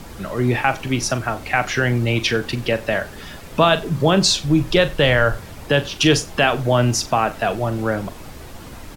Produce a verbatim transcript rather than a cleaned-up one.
or you have to be somehow capturing nature to get there. But once we get there, that's just that one spot, that one room.